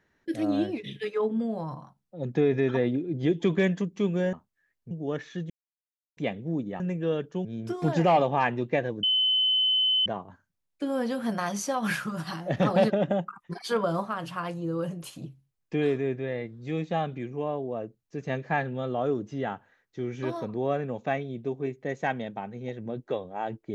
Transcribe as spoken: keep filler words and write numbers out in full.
就他英语式的幽默。嗯，对对对，有有就跟就就跟中国诗句典故一样，那个中你不知道的对话你就 get 不到。对，就很难笑出来。那我就是文化差异的问题。对对对，你就像比如说我之前看什么《老友记》啊，就是很哦，多那种翻译都会在下面把那些什么梗啊给。